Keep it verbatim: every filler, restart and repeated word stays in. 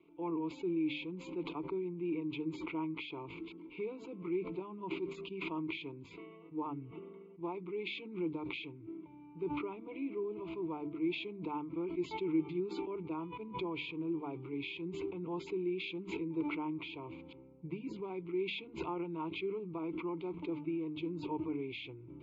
or oscillations that occur in the engine's crankshaft. Here's a breakdown of its key functions. one. Vibration reduction. The primary role of a vibration damper is to reduce or dampen torsional vibrations and oscillations in the crankshaft. These vibrations are a natural byproduct of the engine's operation.